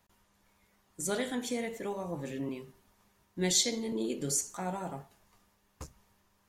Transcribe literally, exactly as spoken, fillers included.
Ẓriɣ amek ara fruɣ aɣbel-nni, maca nnan-iyi-d ur s-qqar ara.